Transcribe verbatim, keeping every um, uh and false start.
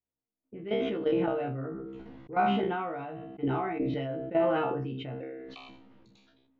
Eventually, however, Roshanara and Aurangzeb fell out with each other.